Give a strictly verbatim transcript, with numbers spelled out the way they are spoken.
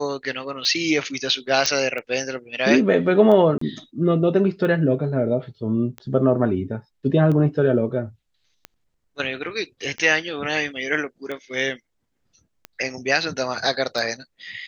que no conocías, fuiste a su casa de repente la primera Sí, vez. fue, fue como, no, no tengo historias locas, la verdad, son súper normalitas. ¿Tú tienes alguna historia loca? Bueno, yo creo que este año una de mis mayores locuras fue en un viaje a, Santa Ma- a Cartagena.